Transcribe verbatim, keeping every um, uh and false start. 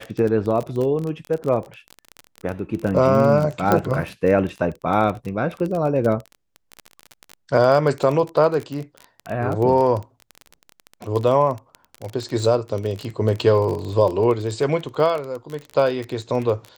de Teresópolis ou no de Petrópolis. Perto do Quitandinho, Ah, que Pátio, legal. Castelo de Itaipava, tem várias coisas lá legal. Ah, mas tá anotado aqui. Eu É, pô. vou, eu vou dar uma, uma pesquisada também aqui, como é que é os valores. Esse é muito caro, né? Como é que tá aí a questão da,